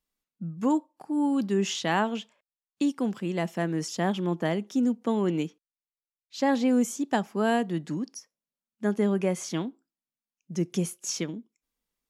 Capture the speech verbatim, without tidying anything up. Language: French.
beaucoup de charges, y compris la fameuse charge mentale qui nous pend au nez. Chargée aussi parfois de doutes, d'interrogations, de questions.